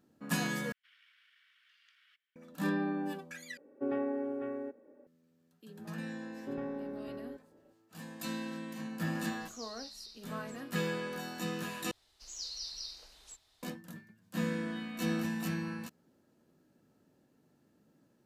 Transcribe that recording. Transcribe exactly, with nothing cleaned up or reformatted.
E minor, chorus, E minor,